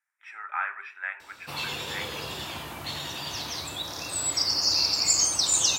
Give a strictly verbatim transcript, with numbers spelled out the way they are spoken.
Irish language on the stage.